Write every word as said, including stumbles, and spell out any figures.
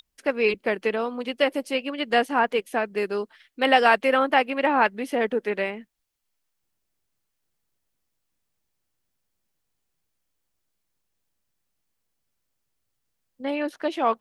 इसका वेट करते रहो। मुझे तो ऐसा चाहिए कि मुझे दस हाथ एक साथ दे दो, मैं लगाते रहूं ताकि मेरा हाथ भी सेट होते रहे। नहीं, उसका शौक